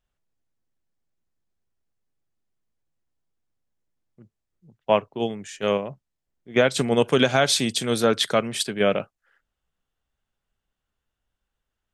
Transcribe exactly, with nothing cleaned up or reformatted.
Farklı olmuş ya. Gerçi Monopoly her şey için özel çıkarmıştı bir ara.